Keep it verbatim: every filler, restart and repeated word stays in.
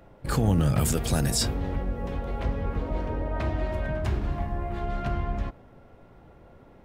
corner of the planet.